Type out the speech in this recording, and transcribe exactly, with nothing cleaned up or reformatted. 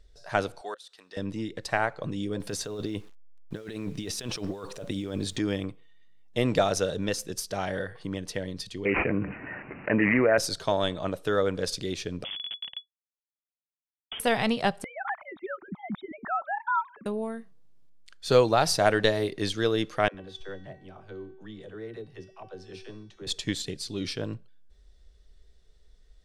has, of course, condemned the attack on the U N facility, noting the essential work that the U N is doing in Gaza amidst its dire humanitarian situation. And the U S is calling on a thorough investigation. Is there any update on the war? So last Saturday, Israeli Prime Minister Netanyahu reiterated his opposition to his two-state solution.